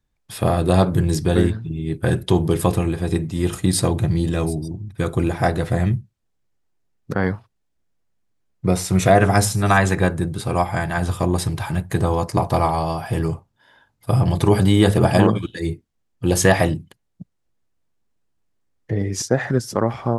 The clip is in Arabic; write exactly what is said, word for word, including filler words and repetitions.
فدهب بالنسبة لي ايوه. بقت توب الفترة اللي فاتت دي، رخيصة وجميلة وفيها كل حاجة، فاهم. ايوه. بس مش عارف، حاسس ان انا عايز اجدد بصراحة، يعني عايز اخلص امتحانات كده واطلع طلعة حلوة. فمطروح دي هتبقى حلوة اه. ولا ايه؟ ولا ساحل؟ إيه، الساحل الصراحة